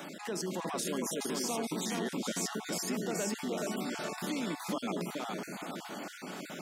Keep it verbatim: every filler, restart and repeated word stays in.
As informações sobre saúde e cidadania. Viva!